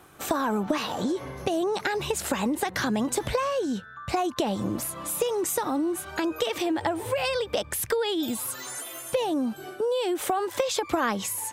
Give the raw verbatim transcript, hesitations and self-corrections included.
Far away, Bing and his friends are coming to play. Play games, sing songs, and give him a really big squeeze. Bing, new from Fisher-Price.